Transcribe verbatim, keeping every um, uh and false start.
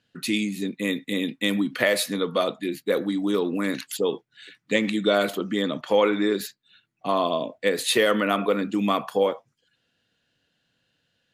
and, and, and, and we're passionate about this, that we will win. So thank you guys for being a part of this. Uh, as chairman, I'm going to do my part.